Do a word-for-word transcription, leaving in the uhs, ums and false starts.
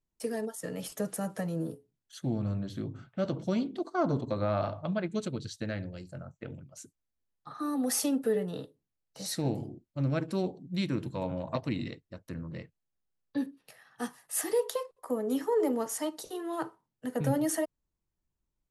違いますよね。一つあたりに。そうなんですよ。であと、ポイントカードとかがあんまりごちゃごちゃしてないのがいいかなって思います。ああ、もうシンプルにですかね。そう。あの、割とリードルとかはもうアプリでやってるので。うん。あ、それ結構日本でも最近はなんかうん。導入され